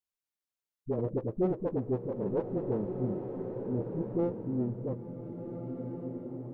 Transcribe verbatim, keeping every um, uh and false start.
La vegetación está compuesta por bosques de encinas, mezquite y insectos.